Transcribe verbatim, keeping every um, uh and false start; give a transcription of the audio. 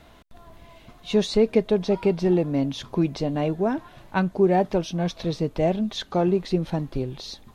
Jo sé que tots aquests elements cuits en aigua han curat els nostres eterns còlics infantils.